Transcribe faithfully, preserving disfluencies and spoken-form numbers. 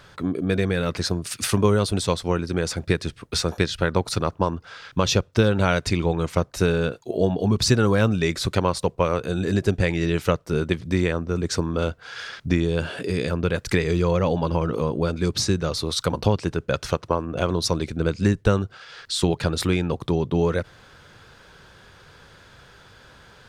Med det menar jag att liksom, från början som du sa så var det lite mer Sankt Peters, Sankt Petersberg-paradoxen, att man, man köpte den här tillgången för att eh, om, om uppsidan är oändlig så kan man stoppa en, en liten peng i det, för att det, det, är ändå liksom, det är ändå rätt grej att göra. Om man har en oändlig uppsida så ska man ta ett litet bett, för att man, även om sannolikheten är väldigt liten så kan det slå in, och då, då rätt